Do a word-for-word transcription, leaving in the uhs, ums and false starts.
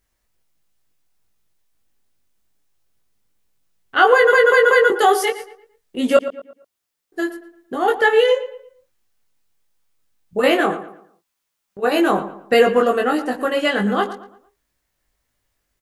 Ah, bueno, bueno, bueno, bueno, entonces. Y yo, no, está bien. Bueno, bueno, pero por lo menos estás con ella en las noches.